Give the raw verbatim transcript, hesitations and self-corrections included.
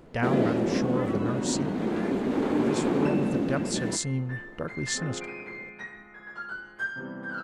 down by the shore of the North Sea. This world of the depths had seemed darkly sinister.